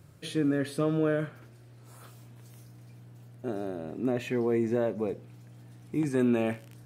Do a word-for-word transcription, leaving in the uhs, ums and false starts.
in there somewhere. Uh, I'm not sure where he's at, but he's in there.